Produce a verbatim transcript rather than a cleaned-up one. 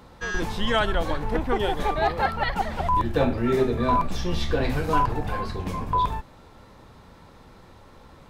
지일환이라고 하는 태평이야 이거. 일단 물리게 되면 순식간에 혈관을 타고 바이러스가 올라오는 거죠.